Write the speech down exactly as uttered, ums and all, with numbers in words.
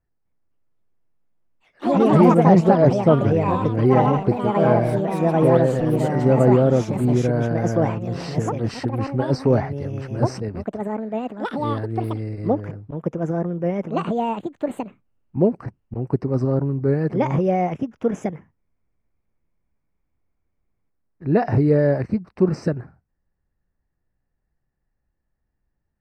هي هي هي ملهاش ملهاش دعوة دعوة بالصبغة، هي يعني ممكن اللي هي تبقى ممكن تبقى غيارة صغيرة، غيارة كبيرة، آه، غيارة مش مش كبيرة، مش مقاس واحد، يعني مش مش مقاس ثابت. مش مش مقاس واحد، يعني مش مقاس ممكن ثابت. ممكن تبقى صغيرة من بيات لا هي اكيد طول سنه. يعني ممكن ممكن تبقى صغيرة من بيات لا هي اكيد طول سنه. ممكن ممكن تبقى صغيرة من بني آدم لا اه. هي أكيد طول السنة. لا هي أكيد طول السنة.